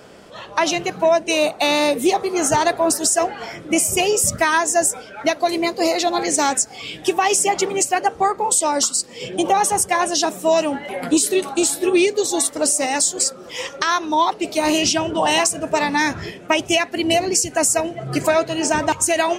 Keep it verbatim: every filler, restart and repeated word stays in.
a gente pode é, viabilizar a construção de seis casas de acolhimento regionalizadas, que vai ser administrada por consórcios. Então, essas casas já foram instru- instruídos os processos. A AMOP, que é a região do oeste do Paraná, vai ter a primeira licitação que foi autorizada. Serão